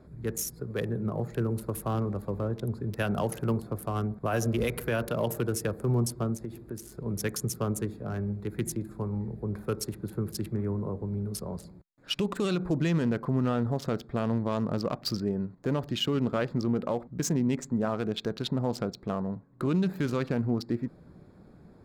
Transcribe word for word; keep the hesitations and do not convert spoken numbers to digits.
Jetzt beendeten Aufstellungsverfahren oder verwaltungsinternen Aufstellungsverfahren weisen die Eckwerte auch für das Jahr fünfundzwanzig bis und sechsundzwanzig ein Defizit von rund vierzig bis fünfzig Millionen Euro minus aus. Strukturelle Probleme in der kommunalen Haushaltsplanung waren also abzusehen. Dennoch die Schulden reichen somit auch bis in die nächsten Jahre der städtischen Haushaltsplanung. Gründe für solch ein hohes Defizit